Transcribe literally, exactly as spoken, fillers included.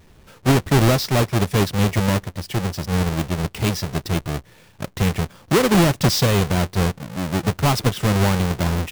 We appear less likely to face major market disturbances now than we did in the case of the taper uh, tantrum. What do we have to say about uh, the, the prospects for unwinding the balance